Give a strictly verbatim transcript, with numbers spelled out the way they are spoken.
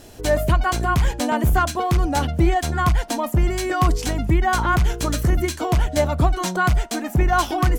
Tam, tam, tam, will alles Sabon und nach Vietnam. Du machst Video, ich lehn wieder ab. Volles Risiko, leerer Kontostand, würde es wiederholen.